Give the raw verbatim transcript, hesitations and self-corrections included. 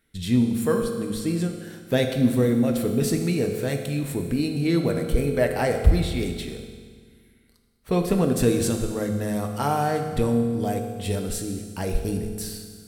June first, new season. Thank you very much for missing me, and thank you for being here when I came back. I appreciate you. Folks, I'm going to tell you something right now. I don't like jealousy. I hate it.